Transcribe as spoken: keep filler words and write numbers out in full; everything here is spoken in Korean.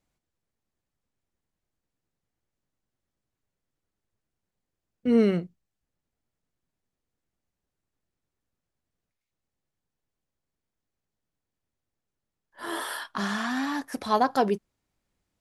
음, 아, 그 바닷가 밑,